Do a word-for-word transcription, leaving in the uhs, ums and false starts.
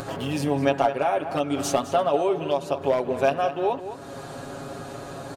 de Desenvolvimento Agrário, Camilo Santana, hoje o nosso atual governador.